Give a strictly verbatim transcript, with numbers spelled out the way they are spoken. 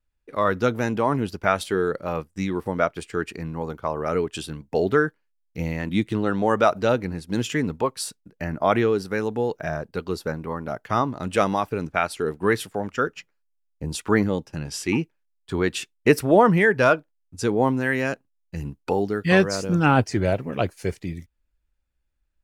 Are Doug Van Dorn, who's the pastor of the Reformed Baptist Church in Northern Colorado, which is in Boulder. And you can learn more about Doug and his ministry, and the books and audio is available at douglas van dorn dot com. I'm John Moffitt. I'm the pastor of Grace Reformed Church in Spring Hill, Tennessee, to which it's warm here, Doug. Is it warm there yet? In Boulder, Colorado? It's not too bad. We're like fifty